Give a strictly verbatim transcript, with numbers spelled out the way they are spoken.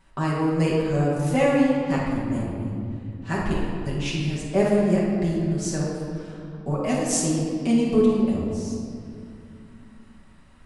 I will make her very happy, Mary, happier than she has ever yet been herself, or ever seen anybody else.